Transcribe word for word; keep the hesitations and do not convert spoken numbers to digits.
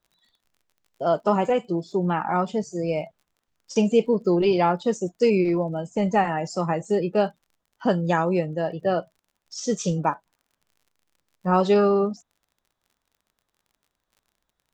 呃都还在读书嘛，然后确实也经济不独立，然后确实对于我们现在来说还是一个很遥远的一个事情吧。然后就